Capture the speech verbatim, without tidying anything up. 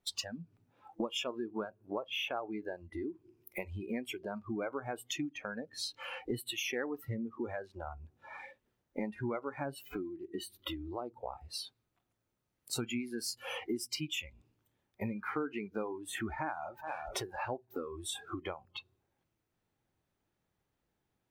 Tim, what shall we, what shall we then do? And he answered them, whoever has two tunics is to share with him who has none, and whoever has food is to do likewise. So Jesus is teaching and encouraging those who have to help those who don't.